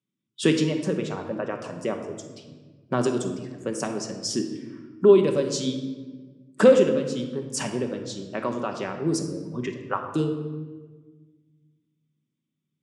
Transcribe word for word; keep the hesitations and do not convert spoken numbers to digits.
所以今天特别想要跟大家谈这样子的主题。那这个主题可能分三个层次：洛伊的分析、科学的分析跟产业的分析，来告诉大家为什么我们会觉得老歌